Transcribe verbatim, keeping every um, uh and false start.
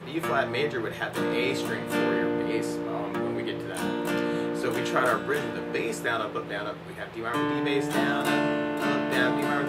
B flat major would have an A string for your bass um, when we get to that. So if we try our bridge with the bass down, up, up, down, up, we have D minor with D bass down, up, up, down, D minor